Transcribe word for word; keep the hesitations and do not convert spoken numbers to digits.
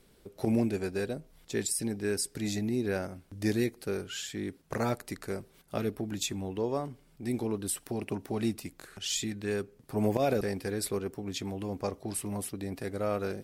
comun de vedere, ceea ce ține de sprijinirea directă și practică a Republicii Moldova, dincolo de suportul politic și de promovarea intereselor Republicii Moldova în parcursul nostru de integrare